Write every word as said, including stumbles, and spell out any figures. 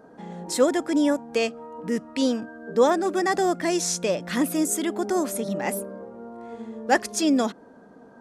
消毒によって物品、ドアノブなどを介して感染することを防ぎます。ワクチンの